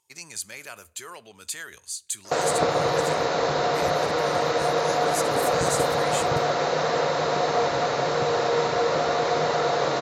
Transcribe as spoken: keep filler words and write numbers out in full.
Seating is made out of durable materials to last a while with you.